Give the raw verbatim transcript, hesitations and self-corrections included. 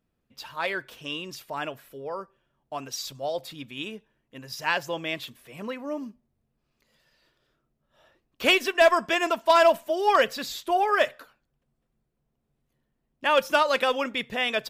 entire Canes Final Four on the small T V in the Zaslow Mansion family room? Canes have never been in the Final Four. It's historic. Now, it's not like I wouldn't be paying a